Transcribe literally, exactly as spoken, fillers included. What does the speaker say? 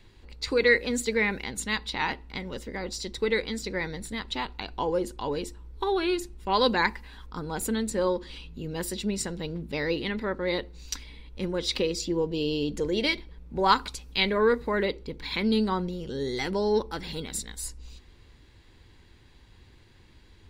Twitter, Instagram, and Snapchat. And with regards to Twitter, Instagram, and Snapchat, I always, always, always follow back unless and until you message me something very inappropriate, in which case you will be deleted, blocked, and or reported depending on the level of heinousness.